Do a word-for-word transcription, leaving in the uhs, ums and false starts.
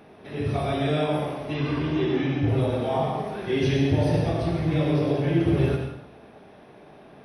Les travailleurs des pays et luttes pour leurs droits, et j'ai une pensée particulière aujourd'hui pour les